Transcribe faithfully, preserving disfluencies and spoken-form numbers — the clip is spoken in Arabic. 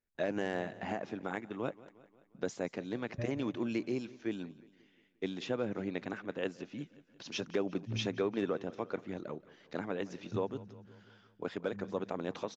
انا هقفل معاك دلوقتي، بس هكلمك تاني وتقول لي ايه الفيلم اللي شبه الرهينه كان احمد عز فيه. بس مش هتجاوب، مش هتجاوبني دلوقتي، هتفكر فيها الاول. كان احمد عز فيه ضابط، واخد بالك، كان ضابط عمليات خاصه.